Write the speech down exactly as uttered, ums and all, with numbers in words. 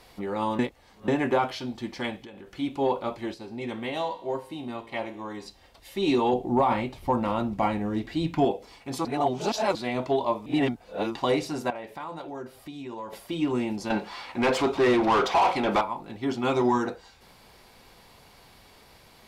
your own. The introduction to transgender people up here says neither male or female categories feel right for non-binary people. And so, you know, just an example of you know, uh, places that I found that word feel or feelings, and, and that's what they were talking about. And here's another word.